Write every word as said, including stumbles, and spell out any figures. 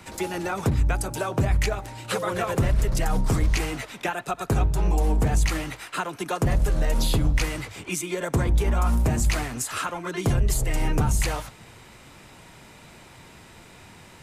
Feeling low, about to blow back up. Here I won't ever let the doubt creep in. Gotta pop a couple more aspirin. I don't think I'll ever let you in. Easier to break it off best friends. I don't really understand myself.